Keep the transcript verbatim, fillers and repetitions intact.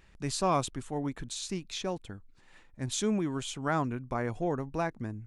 They saw us before we could seek shelter, and soon we were surrounded by a horde of black men.